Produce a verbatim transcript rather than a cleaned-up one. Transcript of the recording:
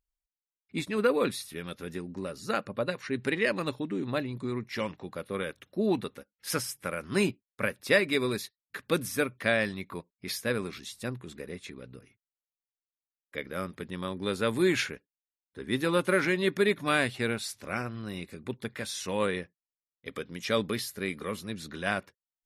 И с неудовольствием отводил глаза, попадавшие прямо на худую маленькую ручонку, которая откуда-то со стороны протягивалась к подзеркальнику и ставила жестянку с горячей водой. Когда он поднимал глаза выше, то видел отражение парикмахера, странное, как будто косое, и подмечал быстрый и грозный взгляд,